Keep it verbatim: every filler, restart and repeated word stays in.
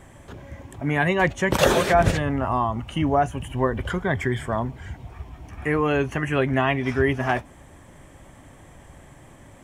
I mean, I think I checked the forecast in um, Key West, which is where the coconut tree's from. It was temperature like ninety degrees and had